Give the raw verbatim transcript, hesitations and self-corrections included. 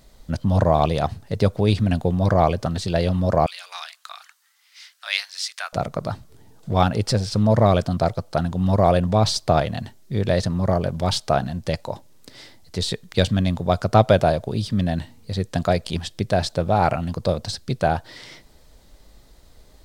moraalia, että joku ihminen kun on moraaliton, niin sillä ei ole moraalia lainkaan. No eihän se sitä tarkoita, vaan itse asiassa moraaliton tarkoittaa niin kuin moraalin vastainen, yleisen moraalin vastainen teko. Et jos, jos me niin kuin vaikka tapetaan joku ihminen ja sitten kaikki ihmiset pitää sitä väärän, niin kuin toivottavasti pitää,